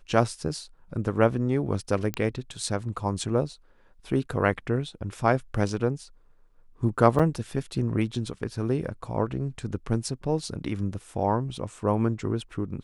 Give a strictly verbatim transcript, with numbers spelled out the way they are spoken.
justice, and the revenue was delegated to seven consulars, three correctors, and five presidents, who governed the fifteen regions of Italy according to the principles and even the forms of Roman jurisprudence.